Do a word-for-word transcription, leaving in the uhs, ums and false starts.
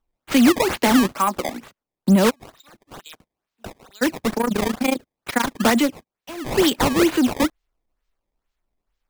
so you can spend with confidence. Know alerts before bills hit, track budgets, and see every subscription